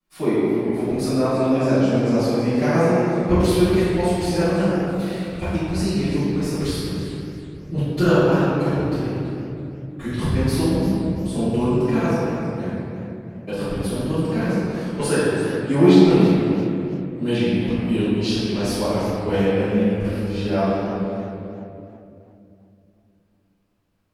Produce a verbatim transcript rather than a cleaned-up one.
Foi, eu vou começando a analisar as minhas ações em casa para perceber o que é que posso precisar melhorar. E depois aí é que eu começo a perceber o trabalho que eu tenho, que de repente sou, sou um dono de casa. Eu de repente sou um dono de casa. Ou seja, eu hoje mesmo, imagino, eu me sinto mais suave, é privilegiado.